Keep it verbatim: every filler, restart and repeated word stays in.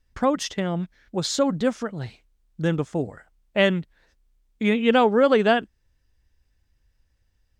approached him was so differently than before. And, you, you know, really that